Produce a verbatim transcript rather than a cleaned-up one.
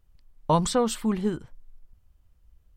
Omsorgsfuldhed.